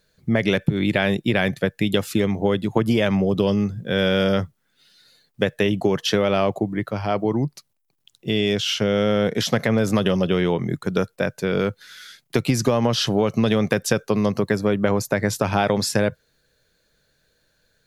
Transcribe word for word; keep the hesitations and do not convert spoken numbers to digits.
meglepő irány, irányt vett így a film, hogy, hogy ilyen módon ö, vette így górcső alá a Kubrick a háborút, és, ö, és nekem ez nagyon-nagyon jól működött, tehát ö, tök izgalmas volt, nagyon tetszett onnantól kezdve, hogy behozták ezt a három szerep